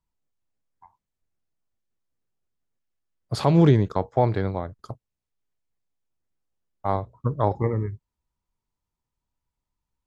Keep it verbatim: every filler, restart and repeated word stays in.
사물이니까 포함되는 거 아닐까? 아, 그- 어, 그러면